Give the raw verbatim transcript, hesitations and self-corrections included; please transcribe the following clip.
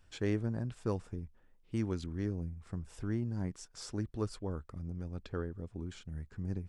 Shaven and filthy, he was reeling from three nights' sleepless work on the Military Revolutionary Committee.